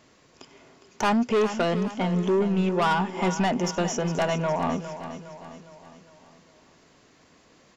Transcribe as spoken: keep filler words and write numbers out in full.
Tan Paey Fern and Lou Mee Wah has met this person that I know of.